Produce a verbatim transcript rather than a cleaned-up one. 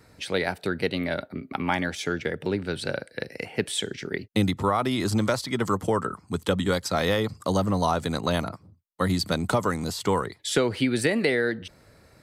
Actually, after getting a, a minor surgery, I believe it was a, a hip surgery. Andy Parati is an investigative reporter with W X I A, eleven Alive in Atlanta, where he's been covering this story. So he was in there